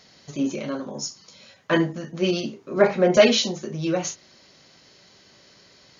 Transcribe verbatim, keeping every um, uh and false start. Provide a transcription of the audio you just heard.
anesthesia in animals. And the, the recommendations that the U S